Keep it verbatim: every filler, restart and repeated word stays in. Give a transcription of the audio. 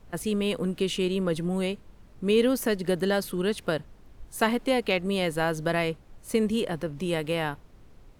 अस्सी में उनके शेरी मजमूए मेरो सज गदला सूरज पर साहित्य अकेडमी एजाज़ बराए सिंधी अदब दिया गया।